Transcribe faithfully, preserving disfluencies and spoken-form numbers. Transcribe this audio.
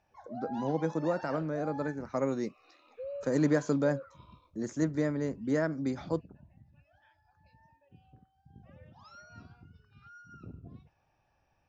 ما هو بياخد وقت عبال ما يقرا درجه الحراره دي. فايه اللي بيحصل بقى؟ السليف بيعمل ايه؟ بيعمل بيحط